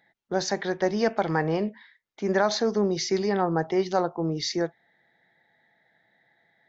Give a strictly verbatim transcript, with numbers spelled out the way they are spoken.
La Secretaria Permanent tindrà el seu domicili en el mateix de la Comissió.